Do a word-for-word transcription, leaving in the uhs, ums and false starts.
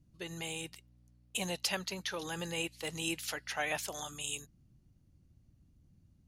been made in attempting to eliminate the need for triethylamine.